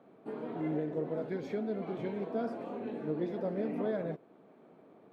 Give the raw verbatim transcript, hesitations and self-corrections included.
Y la incorporación de nutricionistas lo que hizo también fue